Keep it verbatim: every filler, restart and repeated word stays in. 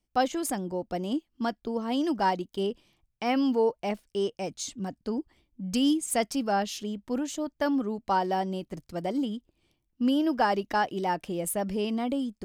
ಪಶುಸಂಗೋಪನೆ ಮತ್ತು ಹೈನುಗಾರಿಕೆ ಎಂಒಎಫ್ಎಎಚ್ ಮತ್ತು ಡಿ ಸಚಿವ ಶ್ರೀ ಪುರುಷೋತ್ತಮ್ ರೂಪಾಲ ನೇತೃತ್ವದಲ್ಲಿ ಮೀನುಗಾರಿಕಾ ಇಲಾಖೆಯ ಸಭೆ ನಡೆಯಿತು.